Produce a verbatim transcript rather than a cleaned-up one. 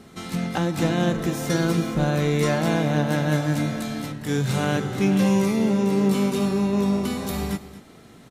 agar kesampaian ke hatimu.